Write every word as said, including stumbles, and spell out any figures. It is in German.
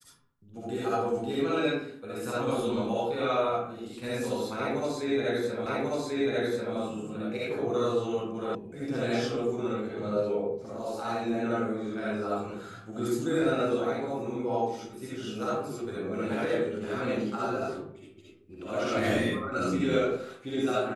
Wo, ge aber wo geht man denn? Weil ich sag mal so, man braucht ja, ich kenne es aus Einkaufsläden, da gibt es ja mal Einkaufsläden, da gibt es ja mal so, so eine Ecke oder so, oder International Food, oder kriegt man da so von aus allen Ländern irgendwie so kleine Sachen. Wo gehst du denn dann so einkaufen, um überhaupt spezifische Sachen zu finden? Weil man hat ja, wir haben ja nicht alle, also in Deutschland, hey, dass viele, viele Sachen